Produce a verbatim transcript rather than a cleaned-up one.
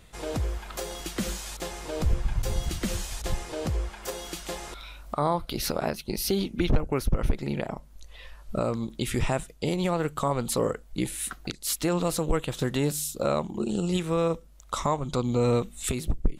Okay, so as you can see, Beatmap works perfectly now. Um, if you have any other comments, or if it still doesn't work after this, um, leave a comment on the Facebook page.